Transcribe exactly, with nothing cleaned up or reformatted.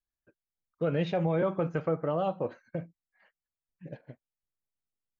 Pô, nem chamou eu quando você foi pra lá, pô?